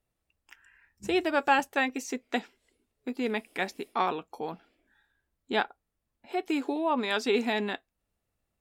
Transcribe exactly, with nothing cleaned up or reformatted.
Siitäpä päästäänkin sitten ytimekkäästi alkuun. Ja heti huomio siihen